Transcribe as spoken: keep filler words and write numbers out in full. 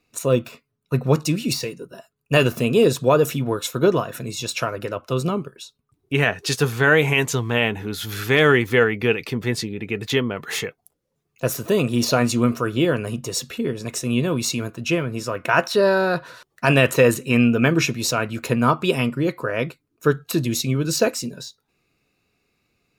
It's like, like, what do you say to that? Now, the thing is, what if he works for Good Life and he's just trying to get up those numbers? Yeah, just a very handsome man who's very, very good at convincing you to get a gym membership. That's the thing. He signs you in for a year and then he disappears. Next thing you know, you see him at the gym and he's like, gotcha. And that says in the membership you signed, you cannot be angry at Greg for seducing you with his sexiness.